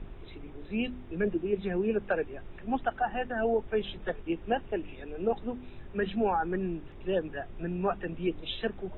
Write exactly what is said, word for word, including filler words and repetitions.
يزيد بمندوبية الجهوية للتربية. الملتقى هذا هو فاش يتمثل في أن نأخذ مجموعة من التلامذة من معتمدية الشرق